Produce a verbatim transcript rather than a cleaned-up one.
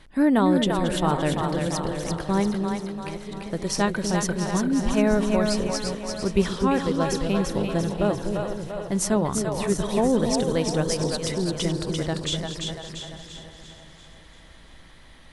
Her knowledge of her father, Elizabeth, inclined that the sacrifice of one pair of horses would be hardly less painful than of both, and so on through the whole list of Lady Russell's too gentle reductions.